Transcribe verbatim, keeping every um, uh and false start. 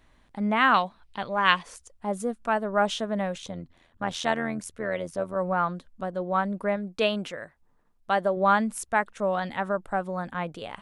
And now, at last, as if by the rush of an ocean, my shuddering spirit is overwhelmed by the one grim danger, by the one spectral and ever-prevalent idea.